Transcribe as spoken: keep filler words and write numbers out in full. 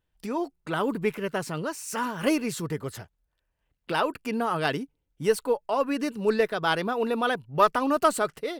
त्यो क्लाउड विक्रेतासँग साह्रै रिस उठेको छ। क्लाउड किन्न अगाडि यसको अविदित मूल्यका बारेमा उनले मलाई बताउन त सक्थे।